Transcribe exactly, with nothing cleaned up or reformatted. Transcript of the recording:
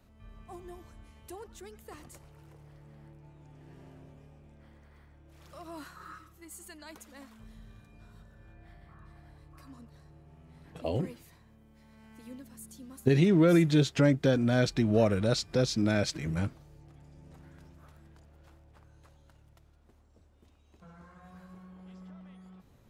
Oh no, don't drink that! Oh, this is a nightmare. Come on. Oh. Brave. The university must. Did he really just drink that nasty water? That's that's nasty, man.